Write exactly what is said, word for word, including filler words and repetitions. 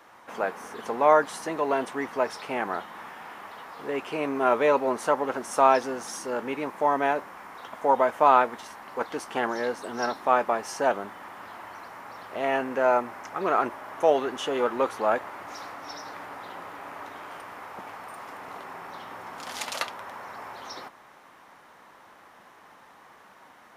reflex. It's a large single lens reflex camera. They came uh, available in several different sizes, uh, medium format, four by five, which is what this camera is, and then a five by seven. And um, I'm going to unfold it and show you what it looks like.